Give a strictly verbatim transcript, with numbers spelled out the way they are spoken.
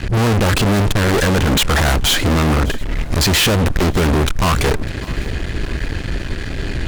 More documentary evidence, perhaps, he murmured, as he shoved the paper into his pocket.